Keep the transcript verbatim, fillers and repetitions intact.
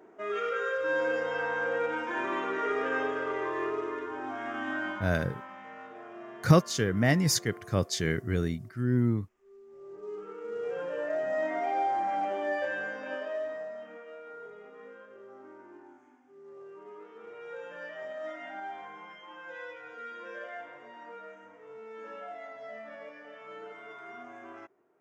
Uh, culture, manuscript culture really grew